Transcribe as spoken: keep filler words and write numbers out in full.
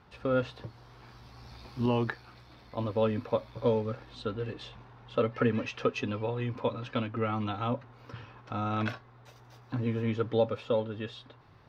First lug on the volume pot over so that it's sort of pretty much touching the volume pot. That's going to ground that out. Um, and you're going to use a blob of solder just